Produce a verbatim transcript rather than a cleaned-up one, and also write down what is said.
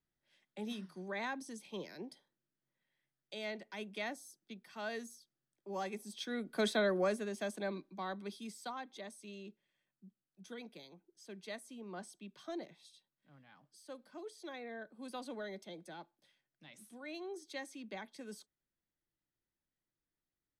And he grabs his hand. And I guess because, well, I guess it's true, Coach Snyder was at this S and M bar, but he saw Jesse drinking. So Jesse must be punished. Oh, no. So Coach Snyder, who is also wearing a tank top, nice, brings Jesse back to the school.